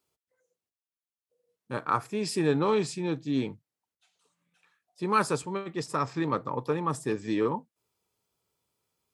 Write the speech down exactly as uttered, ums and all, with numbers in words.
Αυτή η συνεννόηση είναι ότι θυμάστε, ας πούμε, και στα αθλήματα, όταν είμαστε δύο,